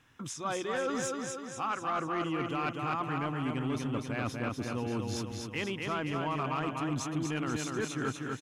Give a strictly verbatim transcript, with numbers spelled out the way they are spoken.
Website is hot rod radio dot com. Remember, you can listen to past episodes anytime you want on iTunes, TuneIn, or Stitcher.